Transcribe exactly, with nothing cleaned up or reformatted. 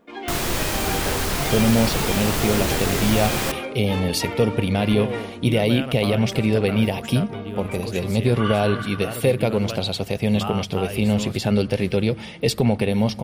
autónomos, el comercio, la hostelería, en el sector primario, y de ahí que hayamos querido venir aquí, porque desde el medio rural y de cerca con nuestras asociaciones, con nuestros vecinos y pisando el territorio, es como queremos